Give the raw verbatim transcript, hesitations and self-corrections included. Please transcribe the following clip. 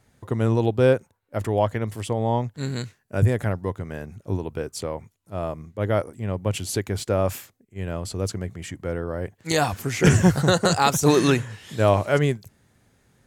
broke him in a little bit after walking him for so long. Mm-hmm. I think I kind of broke him in a little bit. So, um, but I got, you know, a bunch of Sitka stuff, you know, so that's going to make me shoot better, right? Yeah, for sure. Absolutely. No, I mean,